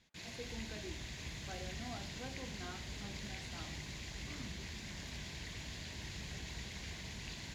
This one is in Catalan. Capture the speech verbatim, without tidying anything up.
Kasi kung kali, però no es retornà als nasals.